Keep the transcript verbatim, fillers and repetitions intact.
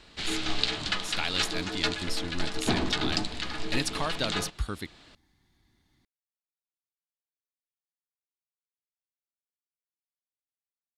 um, stylist and the end consumer at the same time. And it's carved out this perfect